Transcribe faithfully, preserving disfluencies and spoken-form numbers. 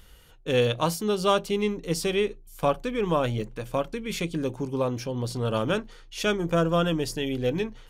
Ee, aslında Zati'nin eseri farklı bir mahiyette, farklı bir şekilde kurgulanmış olmasına rağmen Şem-i Pervane mesnevilerinin